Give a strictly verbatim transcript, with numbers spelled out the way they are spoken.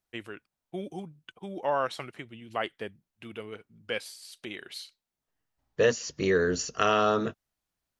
favorite? Who who who are some of the people you like that do the best spears? Best spears. Um,